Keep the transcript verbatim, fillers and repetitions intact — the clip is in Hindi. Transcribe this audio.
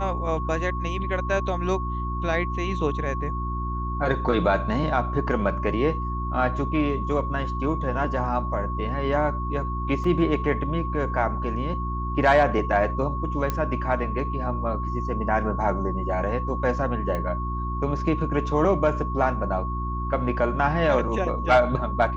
बजट नहीं बिगड़ता है, तो हम लोग फ्लाइट से ही सोच रहे थे। अरे कोई बात नहीं, आप फिक्र मत करिए। आ, चूंकि जो अपना इंस्टीट्यूट है ना, जहाँ हम पढ़ते हैं, या, या किसी भी एकेडमिक काम के लिए किराया देता है, तो हम कुछ वैसा दिखा देंगे कि हम किसी सेमिनार में भाग लेने जा रहे हैं, तो पैसा मिल जाएगा। तुम इसकी फिक्र छोड़ो, बस प्लान बनाओ कब निकलना है और बा, बा, बाकी